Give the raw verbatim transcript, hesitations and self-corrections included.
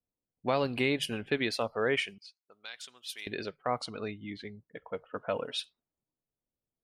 While engaged in amphibious operations, the maximum speed is approximately using equipped propellers.